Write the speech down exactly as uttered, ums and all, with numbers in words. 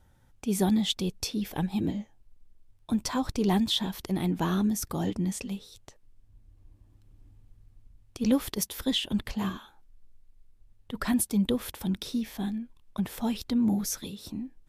Die Sonne steht tief am Himmel und taucht die Landschaft in ein warmes, goldenes Licht. Die Luft ist frisch und klar. Du kannst den Duft von Kiefern und feuchtem Moos riechen